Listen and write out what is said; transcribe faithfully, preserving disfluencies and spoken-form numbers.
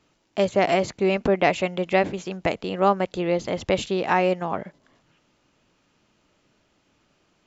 as well as skewing production the drive is impacting raw materials especially iron ore